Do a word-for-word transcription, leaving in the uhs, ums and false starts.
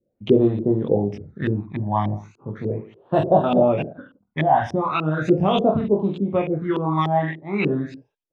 get anything old in, in life, hopefully. uh, yeah, so, uh, so tell us how people can keep up with you online, and